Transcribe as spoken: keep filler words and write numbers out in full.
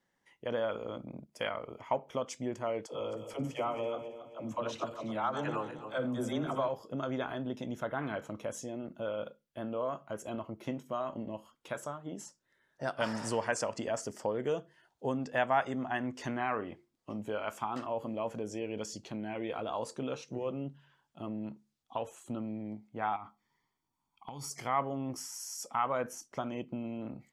Ja, der, der Hauptplot spielt halt äh, fünf Jahre ähm, vor der Schlacht von Yavin. Genau, genau. Ähm, wir sehen aber auch immer wieder Einblicke in die Vergangenheit von Cassian äh, Andor, als er noch ein Kind war und noch Kessa hieß. Ja. Ähm, so heißt ja auch die erste Folge. Und er war eben ein Canary. Und wir erfahren auch im Laufe der Serie, dass die Canary alle ausgelöscht wurden. Ähm, auf einem, ja, Ausgrabungsarbeitsplaneten